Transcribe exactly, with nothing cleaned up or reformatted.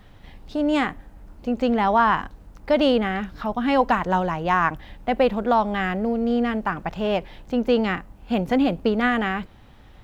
ที่เนี่ยจริงๆแล้วอ่ะก็ดีนะเขาก็ให้โอกาสเราหลายอย่างได้ไปทดลองงานนู่นนี่นั่นต่างประเทศจริงๆอ่ะเห็นฉันเห็นปีหน้านะ